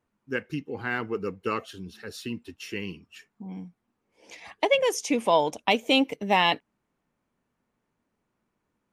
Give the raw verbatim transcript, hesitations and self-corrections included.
that people have with abductions has seemed to change? Mm. I think that's twofold. I think that